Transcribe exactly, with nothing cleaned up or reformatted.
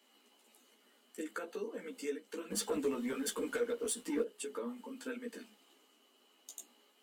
El cátodo emitía electrones cuando los iones con carga positiva chocaban contra el metal.